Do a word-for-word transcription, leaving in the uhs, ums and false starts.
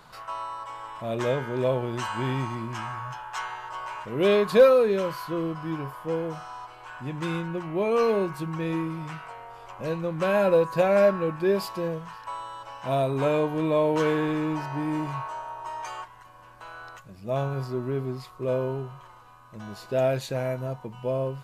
Our love will always be. Rachel, you're so beautiful. You mean the world to me. And no matter time nor distance, our love will always be. As long as the rivers flow and the stars shine up above,